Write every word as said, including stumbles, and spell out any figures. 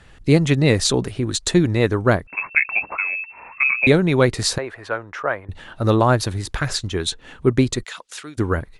The engineer saw that he was too near the wreck. The only way to save his own train and the lives of his passengers would be to cut through the wreck.